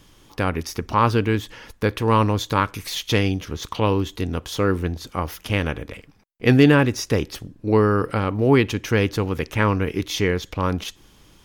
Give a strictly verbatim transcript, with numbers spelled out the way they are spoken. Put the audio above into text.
out its depositors, the Toronto Stock Exchange was closed in observance of Canada Day. In the United States, where uh, Voyager trades over the counter, its shares plunged